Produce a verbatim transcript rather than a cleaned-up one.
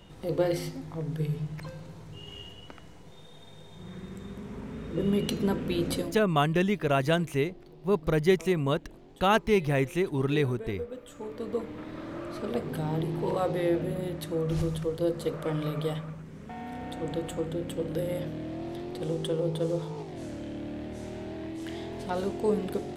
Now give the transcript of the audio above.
Eh guys, अबे मी कितना पीछे हूं. मांडलिक राजांचे व प्रजेचे मत का ते घ्यायचे उरले होते. छोड़ दो साले गाड़ी को. अबे अबे छोड़ दो छोड़ दो. चेक पॉइंट ले गया. छोड़ दो छोड़ दो छोड़ दे. चलो चलो चलो. सालों को इनके